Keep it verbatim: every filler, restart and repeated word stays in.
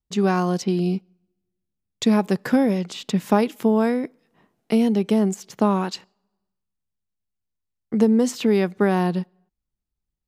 duality, to have the courage to fight for and against thought. The mystery of bread,